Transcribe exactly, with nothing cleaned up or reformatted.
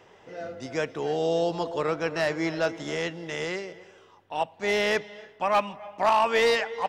දිගටම කරගෙන ඇවිල්ලා තියෙන්නේ අපේ પરම්පරාවේ